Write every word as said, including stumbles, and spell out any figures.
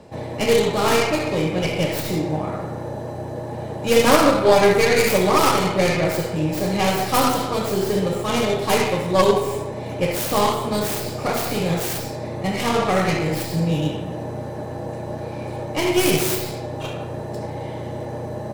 and it will die quickly when it gets too warm. The amount of water varies a lot in bread recipes and has consequences in the final type of loaf, its softness, crustiness, and how hard it is to knead. And yeast.